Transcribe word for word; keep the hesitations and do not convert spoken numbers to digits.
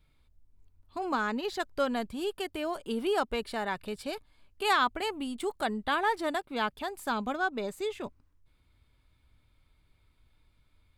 હું માની શકતો નથી કે તેઓ એવી અપેક્ષા રાખે છે કે આપણે બીજું કંટાળાજનક વ્યાખ્યાન સાંભળવા બેસીશું.